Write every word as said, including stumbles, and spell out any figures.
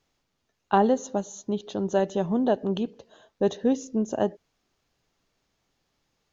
Alles, was es nicht schon seit Jahrhunderten gibt, wird höchstens als